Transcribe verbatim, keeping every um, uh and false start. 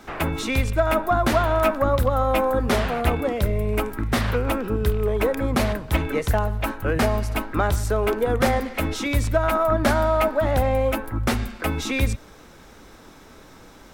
She's gone, whoa, whoa, whoa, whoa, no way. Mm-hmm, hear me now. Yes, I've lost my Sonia and she's gone away. She's